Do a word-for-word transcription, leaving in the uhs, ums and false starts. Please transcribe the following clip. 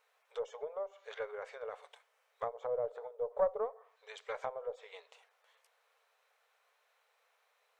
dos segundos es la duración de la foto. Vamos a ver al segundo cuatro, desplazamos la siguiente.